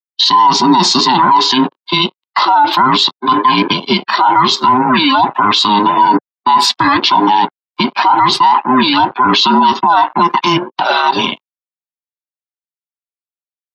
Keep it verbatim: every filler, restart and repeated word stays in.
says in this is interesting, he covers the baby, he covers the real person, um, not spiritual, man. He covers that real person with what? With a body.